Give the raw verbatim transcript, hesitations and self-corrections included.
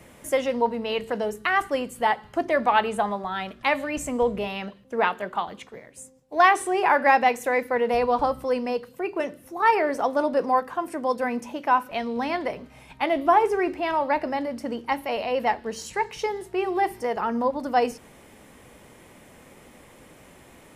Decision will be made for those athletes that put their bodies on the line every single game throughout their college careers. Lastly, our grab bag story for today will hopefully make frequent flyers a little bit more comfortable during takeoff and landing. An advisory panel recommended to the F A A that restrictions be lifted on mobile device